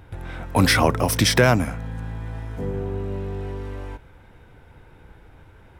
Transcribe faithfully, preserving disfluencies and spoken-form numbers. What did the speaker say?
und schaut auf die Sterne.